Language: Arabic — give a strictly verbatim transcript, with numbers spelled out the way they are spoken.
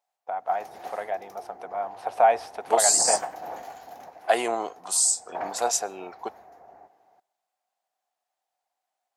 طب عايز تتفرج عليه مثلا، تبقى مسلسل عايز تتفرج عليه بص تاني؟ اي م... بص المسلسل كنت